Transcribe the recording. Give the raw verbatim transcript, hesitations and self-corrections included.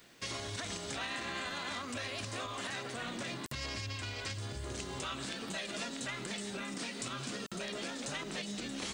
Mama's little baby loves to make, make, make. Mama's little baby loves to make, make.